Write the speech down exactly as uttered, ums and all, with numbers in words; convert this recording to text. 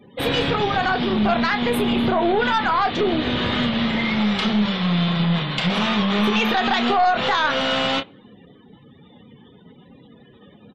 Sinistro uno, no giù, tornante sinistro uno, no giù. Sinistra tre corta.